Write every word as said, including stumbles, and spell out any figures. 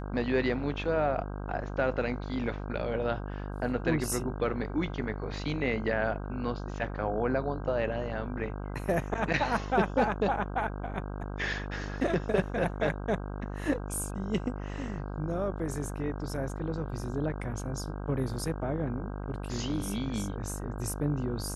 Me ayudaría mucho a, a estar tranquilo, la verdad, a no tener Uy, que sí. preocuparme. Uy, que me cocine, ya no sé, se acabó la aguantadera de hambre. Sí, no, pues es que tú sabes que los oficios de la casa, es- por eso se pagan, ¿no? Porque uy, sí, es, Sí, es, es dispendioso